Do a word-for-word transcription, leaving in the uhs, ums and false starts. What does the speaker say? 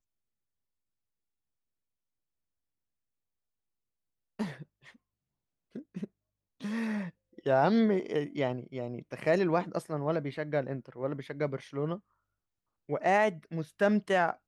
يا عم، يعني يعني تخيل الواحد اصلا ولا بيشجع الانتر ولا بيشجع برشلونة، وقاعد مستمتع